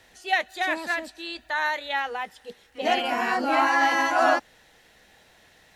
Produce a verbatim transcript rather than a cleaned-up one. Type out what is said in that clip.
Все чашечки, тарелочки, перевернут.